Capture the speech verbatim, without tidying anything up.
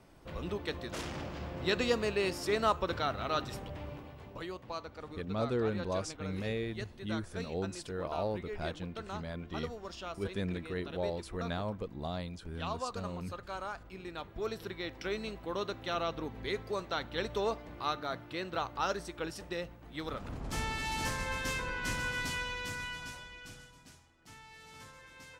In Mother and Blossoming Maid, Youth and Oldster, all of the pageant of humanity within the great walls were now but lines within the stone.